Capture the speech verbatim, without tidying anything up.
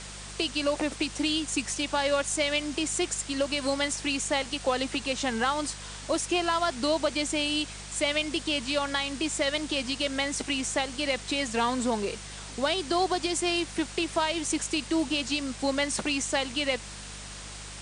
Kilo, तिरेपन, पैंसठ और छिहत्तर किलो के वुमेन्स फ्री स्टाइल की क्वालिफिकेशन राउंड्स। उसके अलावा दो बजे से ही सत्तर केजी और सत्तानवे केजी के मेंस फ्री स्टाइल की रेपचेज राउंड्स होंगे। वहीं दो बजे से ही पचपन, बासठ केजी वुमेन्स फ्री स्टाइल की रेप